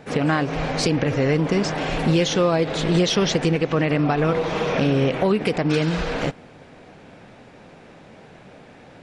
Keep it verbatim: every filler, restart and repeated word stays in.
Sin precedentes y eso, ha hecho, y eso se tiene que poner en valor eh, hoy que también